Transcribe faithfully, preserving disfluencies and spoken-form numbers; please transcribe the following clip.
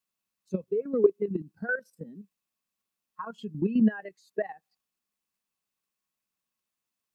So if they were with him in person, how should we not expect